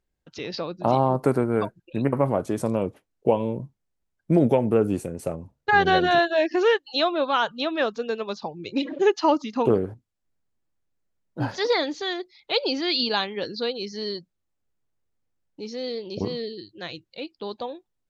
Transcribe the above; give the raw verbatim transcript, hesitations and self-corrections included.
接受自己啊，对对对，你没有办法接受那个光，目光不在自己身上那对对种感觉。对对，可是你又没有办法，你又没有真的那么聪明，超级痛苦。对，你之哎，前是，哎，你是宜兰人，所以你是你是你我是哪一？哎，罗东？